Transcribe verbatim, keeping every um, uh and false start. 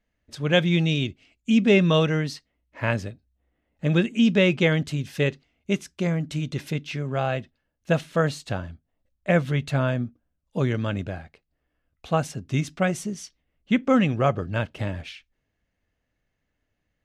It's whatever you need. eBay Motors has it. And with eBay Guaranteed Fit, it's guaranteed to fit your ride the first time, every time, or your money back. Plus, at these prices, you're burning rubber, not cash.